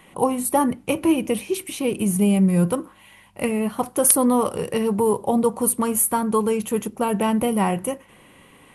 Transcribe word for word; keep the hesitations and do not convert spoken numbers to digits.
O yüzden epeydir hiçbir şey izleyemiyordum. E, hafta sonu e, bu on dokuz Mayıs'tan dolayı çocuklar bendelerdi.